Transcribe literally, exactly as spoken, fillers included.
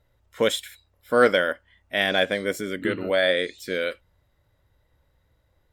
pushed further. And I think this is a good mm-hmm. way to